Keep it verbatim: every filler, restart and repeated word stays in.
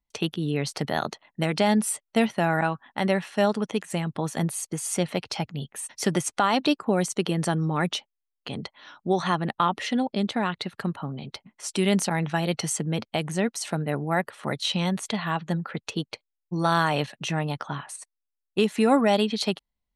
take years to build. They're dense, they're thorough, and they're filled with examples and specific techniques. So this five-day course begins on March second. We'll have an optional interactive component. Students are invited to submit excerpts from their work for a chance to have them critiqued live during a class. If you're ready to take